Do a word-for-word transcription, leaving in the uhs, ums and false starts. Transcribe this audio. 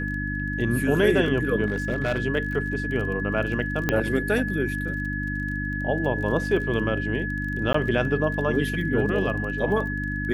E, o neyden yapılıyor mesela? Mercimek köftesi diyorlar ona. Mercimekten mi? Mercimekten yapılıyor işte. Allah Allah, nasıl yapıyorlar mercimeği? E, ne abi, blenderdan falan geçirip yoğuruyorlar mı acaba? Ama